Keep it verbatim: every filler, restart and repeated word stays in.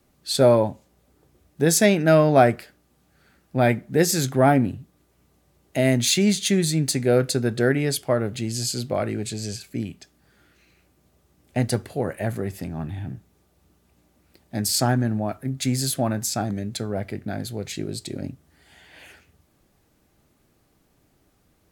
So this ain't no like, like this is grimy. And she's choosing to go to the dirtiest part of Jesus's body, which is his feet, and to pour everything on him. And Simon, want, Jesus wanted Simon to recognize what she was doing.